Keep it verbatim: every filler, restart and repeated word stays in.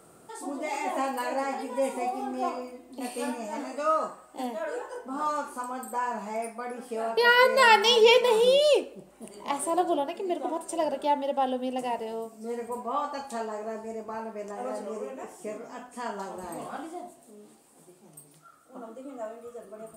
मुझे ऐसा लग रहा है कि जैसे कि मेरी नतीनी है ना जो बहुत समझदार है, बड़ी सेवा करती है। नहीं ये नहीं, ऐसा ना बोलो ना कि मेरे को बहुत अच्छा लग रहा है कि आप मेरे बालों में लगा रहे हो। मेरे को बहुत अच्छा लग रहा है, मेरे बालों में लगा रहा है, मेरे सिर अच्छा लग रहा है।